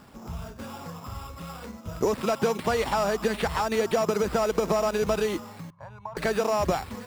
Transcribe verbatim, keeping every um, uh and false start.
وصلت مصيحة هجن شحانية جابر بن سالم بن فاران المري المركز الرابع.